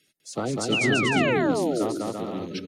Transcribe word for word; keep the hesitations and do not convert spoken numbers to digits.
Sainza